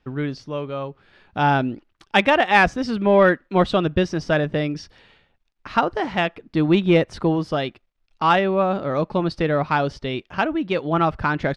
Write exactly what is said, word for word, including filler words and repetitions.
the Rudis logo. Um, I got to ask, this is more more so on the business side of things. How the heck do we get schools like Iowa or Oklahoma State or Ohio State? How do we get one-off contracts